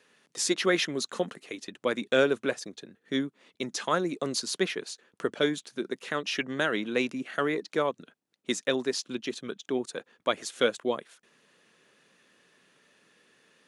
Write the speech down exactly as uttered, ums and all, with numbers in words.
The situation was complicated by the Earl of Blessington, who, entirely unsuspicious, proposed that the Count should marry Lady Harriet Gardiner, his eldest legitimate daughter by his first wife.